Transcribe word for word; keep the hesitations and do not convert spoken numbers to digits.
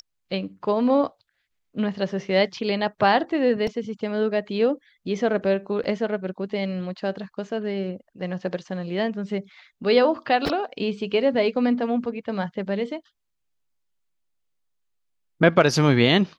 en cómo nuestra sociedad chilena parte desde ese sistema educativo y eso repercu- eso repercute en muchas otras cosas de, de nuestra personalidad. Entonces, voy a buscarlo y si quieres de ahí comentamos un poquito más, ¿te parece? Me parece muy bien.